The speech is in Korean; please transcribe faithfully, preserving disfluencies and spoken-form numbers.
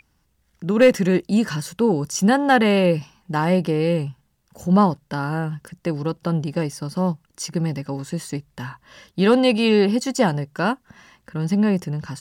노래 들을 이 가수도 지난날에 나에게 고마웠다. 그때 울었던 네가 있어서 지금의 내가 웃을 수 있다. 이런 얘기를 해주지 않을까? 그런 생각이 드는 가수.